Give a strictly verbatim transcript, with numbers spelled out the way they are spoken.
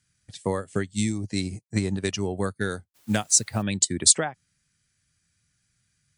for, for you, the, the individual worker, not succumbing to distraction.